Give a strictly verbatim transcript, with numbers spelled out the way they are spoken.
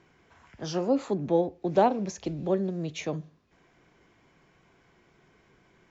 живой футбол удары баскетбольным мячом